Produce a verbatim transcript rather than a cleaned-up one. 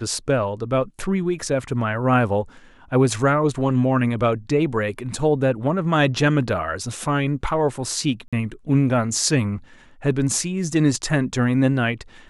Dispelled, about three weeks after my arrival, I was roused one morning about daybreak and told that one of my jemadars, a fine, powerful Sikh named Ungan Singh, had been seized in his tent during the night